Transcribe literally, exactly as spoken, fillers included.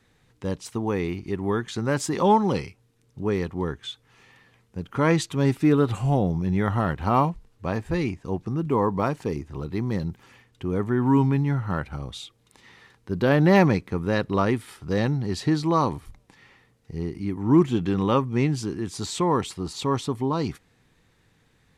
That's the way it works, and that's the only way it works. That Christ may feel at home in your heart. How? By faith. Open the door by faith. Let him in to every room in your heart house. The dynamic of that life, then, is his love. It, rooted in love means that it's the source, the source of life.